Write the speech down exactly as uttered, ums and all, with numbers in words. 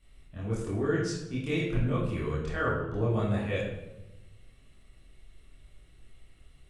And with the words, he gave Pinocchio a terrible blow on the head.